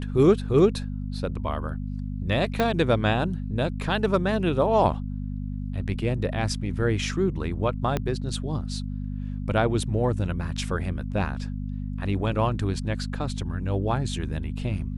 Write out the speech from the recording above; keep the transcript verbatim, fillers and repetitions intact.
hoot, hoot, said the barber. "Nae kind of a man, nae kind of a man at all," and began to ask me very shrewdly what my business was. But I was more than a match for him at that, and he went on to his next customer no wiser than he came.